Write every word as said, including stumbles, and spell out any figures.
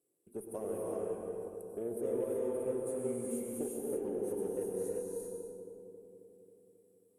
The fire, although I have felt loose foot pedals on this.